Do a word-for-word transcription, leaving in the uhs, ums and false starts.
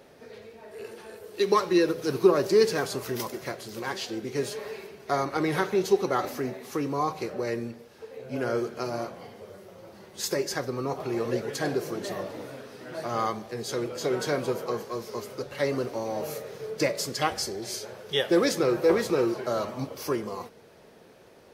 It might be a, a good idea to have some free market capitalism, actually, because, um, I mean, how can you talk about a free, free market when, you know, uh, states have the monopoly on legal tender, for example? Um, and so, so in terms of, of, of, of the payment of debts and taxes, yeah. there is no, there is no um, free market.